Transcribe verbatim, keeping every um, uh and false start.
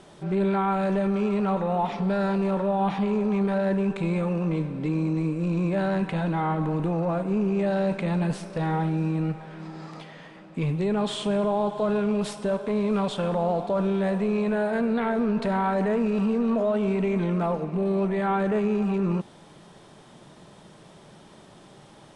بالعالمين الرحمن الرحيم مالك يوم الدين إياك نعبد وإياك نستعين اهدنا الصراط المستقيم صراط الذين أنعمت عليهم غير المغضوب عليهم